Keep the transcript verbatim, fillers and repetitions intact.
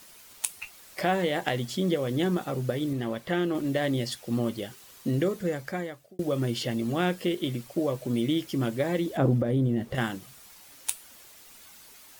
Kaya alichinja wanyama arobaini na watano ndani ya siku moja. Ndoto ya Kaya kubwa maishani mwake ilikuwa kumiliki magari arobaini na tano.